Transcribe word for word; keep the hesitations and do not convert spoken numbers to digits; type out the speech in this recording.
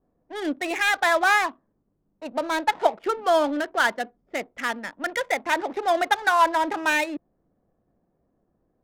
อืม ตี ห้า แปลว่า อีกประมาณตั้ง หก ชั่วโมงนะ กว่าจะเสร็จทันน่ะ มันก็เสร็จทัน หก ชั่วโมงไม่ต้องนอน นอนทำไม?